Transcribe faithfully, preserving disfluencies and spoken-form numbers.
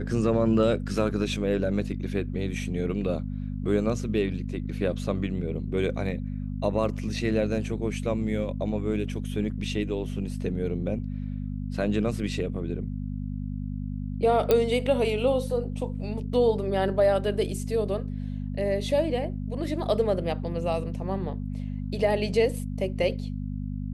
Yakın zamanda kız arkadaşıma evlenme teklifi etmeyi düşünüyorum da böyle nasıl bir evlilik teklifi yapsam bilmiyorum. Böyle hani abartılı şeylerden çok hoşlanmıyor ama böyle çok sönük bir şey de olsun istemiyorum ben. Sence nasıl bir şey yapabilirim? Ya öncelikle hayırlı olsun. Çok mutlu oldum yani bayağıdır da istiyordun. Ee, şöyle bunu şimdi adım adım yapmamız lazım, tamam mı? İlerleyeceğiz tek tek.